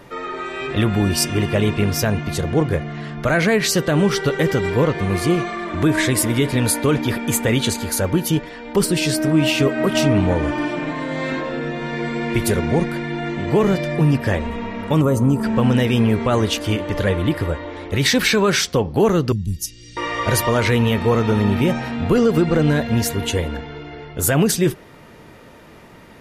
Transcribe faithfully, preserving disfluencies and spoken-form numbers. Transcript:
Любуясь великолепием Санкт-Петербурга, поражаешься тому, что этот город-музей, бывший свидетелем стольких исторических событий, по существу еще очень молод. Петербург – город уникальный. Он возник по мановению палочки Петра Великого, решившего, что городу быть. Расположение города на Неве было выбрано не случайно. Замыслив